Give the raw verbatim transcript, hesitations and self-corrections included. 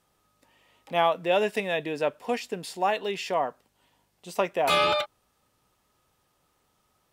Now, the other thing that I do is I push them slightly sharp, just like that.